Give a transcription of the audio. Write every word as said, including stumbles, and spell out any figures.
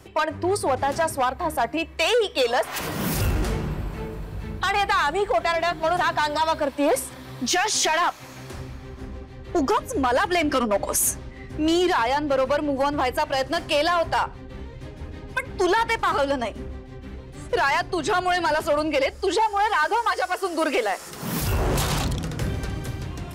पण तू स्वतःच्या स्वार्थासाठी तेही केलंस आणि आता आम्ही खोटारड्यात म्हणून हा कांगावा करतेस। Just shut up. उगाच मला ब्लेम करू नकोस। मी रायन बरोबर मूव ऑन व्हायचा प्रयत्न केला होता पण तुला ते पाहवलं नाही। राया तुझ्यामुळे मला सोडून गेले, तुझ्यामुळे राघव माझ्यापासून दूर गेलाय।